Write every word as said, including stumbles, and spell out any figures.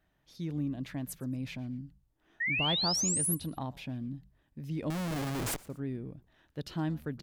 healing and transformation. Bypassing isn't an option. The only way is through. The time for